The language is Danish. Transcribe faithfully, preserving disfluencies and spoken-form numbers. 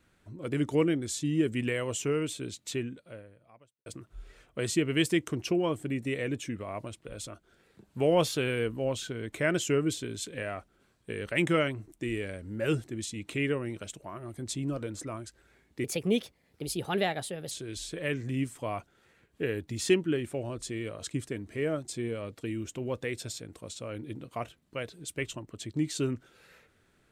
Og det vil grundlæggende sige, at vi laver services til øh, arbejdspladsen. Og jeg siger bevidst ikke kontoret, fordi det er alle typer arbejdspladser. Vores, øh, vores kerneservices er øh, rengøring, det er mad, det vil sige catering, restauranter, kantiner og den slags. Det er teknik, det vil sige håndværkerservice. Alt lige fra øh, de simple i forhold til at skifte en pære til at drive store datacentre, så en, en ret bredt spektrum på tekniksiden.